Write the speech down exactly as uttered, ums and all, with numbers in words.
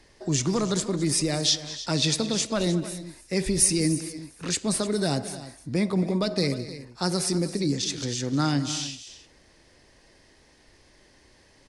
Os governadores provinciais, a gestão transparente, eficiente, responsabilidade, bem como combater as assimetrias regionais.